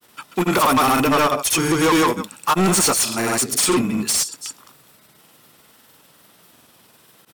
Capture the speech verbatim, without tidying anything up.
unter zu höheren Ansatzweise zumindest.